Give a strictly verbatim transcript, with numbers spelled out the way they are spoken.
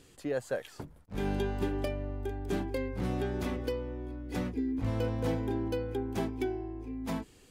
T S X.